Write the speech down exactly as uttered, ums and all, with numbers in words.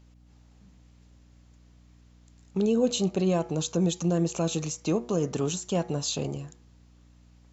мне очень приятно что между нами сложились теплые дружеские отношения